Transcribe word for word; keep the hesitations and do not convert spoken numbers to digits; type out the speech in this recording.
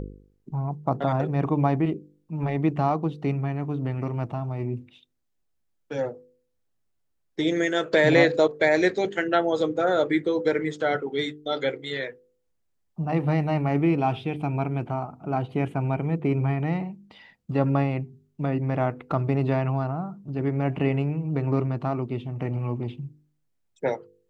हाँ पता है मेरे को। मैं भी मैं भी था कुछ तीन महीने कुछ बेंगलोर में था मैं भी। अच्छा, तीन महीना पहले, मैं तब पहले तो ठंडा मौसम था, अभी तो गर्मी स्टार्ट हो गई, इतना गर्मी है। नहीं भाई नहीं, मैं भी लास्ट ईयर समर में था। लास्ट ईयर समर में तीन महीने। जब मैं मैं मेरा कंपनी ज्वाइन हुआ ना, जब भी मेरा ट्रेनिंग बेंगलोर में था, लोकेशन ट्रेनिंग लोकेशन। अच्छा,